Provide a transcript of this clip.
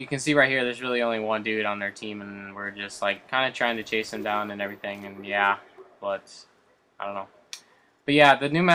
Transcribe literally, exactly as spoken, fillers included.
you can see right here, there's really only one dude on their team, and we're just like kind of trying to chase him down and everything, and yeah, but I don't know. But yeah, the new map